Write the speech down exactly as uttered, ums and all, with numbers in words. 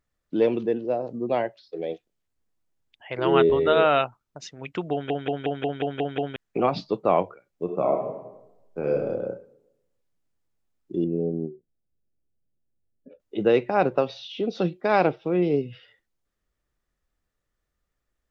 lembro deles a, do Narcos também. Rei Leão é toda, assim, muito bom, bom, bom, bom, bom, bom, bom, bom. Nossa, total, cara, total. É... E... e daí, cara, eu tava assistindo, só que, cara, foi...